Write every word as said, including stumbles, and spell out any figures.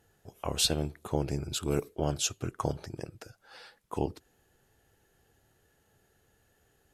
our seven continents were one supercontinent called